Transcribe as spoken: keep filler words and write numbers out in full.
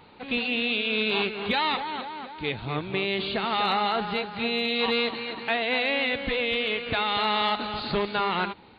की क्या कि हमेशा जिक्र ए बेटा सुना